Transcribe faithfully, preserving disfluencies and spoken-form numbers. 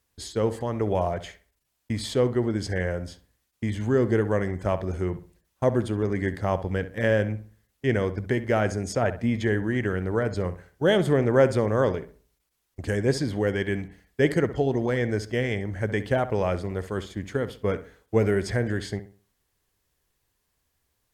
So fun to watch. He's so good with his hands. He's real good at running the top of the hoop. Hubbard's a really good compliment. And, you know, the big guys inside, D J Reader in the red zone. Rams were in the red zone early. Okay, this is where they didn't, they could have pulled away in this game had they capitalized on their first two trips. But whether it's Hendrickson